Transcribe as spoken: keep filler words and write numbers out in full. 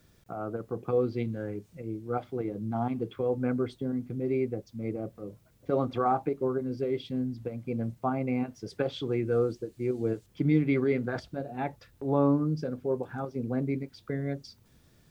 Uh, they're proposing a, a roughly a nine to twelve member steering committee that's made up of philanthropic organizations, banking and finance, especially those that deal with Community Reinvestment Act loans and affordable housing lending experience.